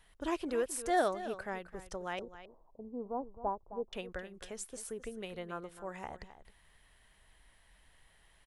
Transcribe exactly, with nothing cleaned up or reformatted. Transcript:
But I can do it still, he cried with delight, and he rushed back to the chamber and kissed the sleeping maiden on the forehead.